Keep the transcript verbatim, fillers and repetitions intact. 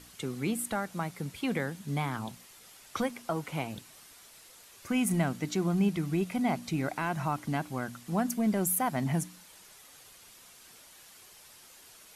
to restart my computer now. Click OK. Please note that you will need to reconnect to your ad hoc network once Windows seven has